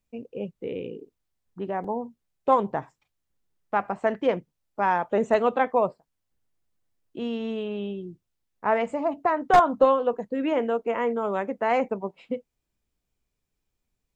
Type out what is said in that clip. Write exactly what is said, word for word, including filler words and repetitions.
este, digamos, tontas, para pasar el tiempo, para pensar en otra cosa. Y a veces es tan tonto lo que estoy viendo que, ay, no, voy a quitar esto porque